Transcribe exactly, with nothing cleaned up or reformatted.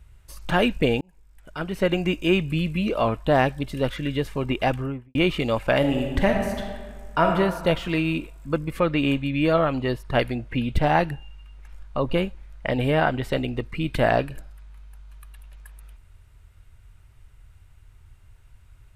typing, I'm just adding the A B B or tag, which is actually just for the abbreviation of any text. I'm just actually, but before the A B B R, I'm just typing P tag. Okay, and here I'm just sending the P tag.